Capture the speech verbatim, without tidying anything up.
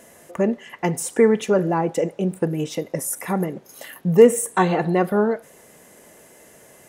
and spiritual light and information is coming. This I have never